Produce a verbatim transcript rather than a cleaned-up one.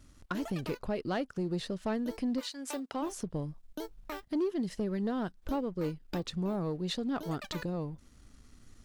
I think it quite likely we shall find the conditions impossible. And even if they were not, probably by tomorrow we shall not want to go.